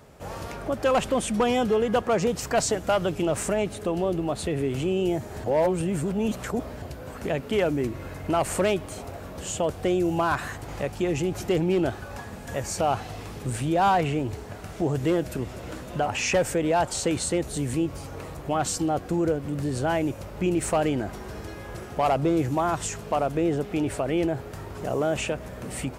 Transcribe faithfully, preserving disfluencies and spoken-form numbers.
Enquanto elas estão se banhando ali, dá pra gente ficar sentado aqui na frente, tomando uma cervejinha. Olha, bonito. Porque aqui, amigo, na frente só tem o mar. Aqui a gente termina essa viagem por dentro da Scheffer-Yacht seiscentos e vinte com a assinatura do design Pininfarina. Parabéns, Márcio, parabéns a Pininfarina. E a lancha ficou